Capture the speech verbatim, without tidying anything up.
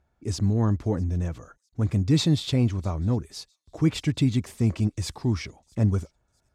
is more important than ever. When conditions change without notice, quick strategic thinking is crucial. And with